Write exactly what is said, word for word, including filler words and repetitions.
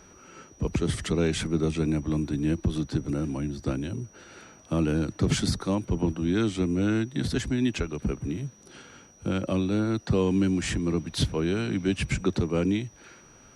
poprzez wczorajsze wydarzenia w Londynie, pozytywne moim zdaniem, ale to wszystko powoduje, że my nie jesteśmy niczego pewni, ale to my musimy robić swoje i być przygotowani